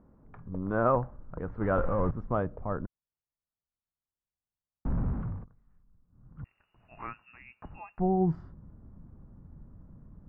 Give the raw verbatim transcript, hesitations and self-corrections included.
No. I guess we got it. Oh, is this my partner? Bulls.